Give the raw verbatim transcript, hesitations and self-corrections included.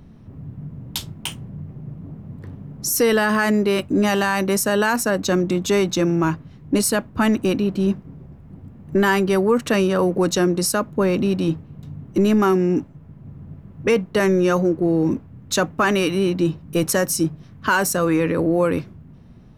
Sela hande nyalande salasa jamdi joy jemma ni sappan e ɗiɗi nange wurtan yahugo jamdi sappo e ɗiɗi ni man beddan yahugo chappan e ɗiɗi e tati ha sawere wore.